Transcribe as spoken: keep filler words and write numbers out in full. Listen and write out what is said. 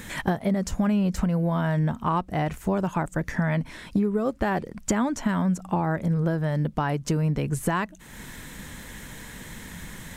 Uh, in a twenty twenty-one op-ed for the Hartford Courant, you wrote that downtowns are enlivened by doing the exact